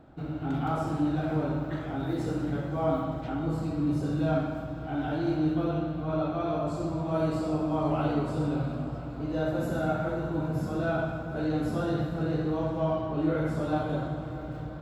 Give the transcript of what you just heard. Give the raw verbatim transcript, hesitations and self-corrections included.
عن عاصم بن الأحول عن عيسى بن حبان عن مسلم بن سلام عن علي بن طلق قال قال رسول الله صلى الله عليه وسلم إذا فسى أحدكم في الصلاة فلينصرف فليتوضأ وليعد صلاته.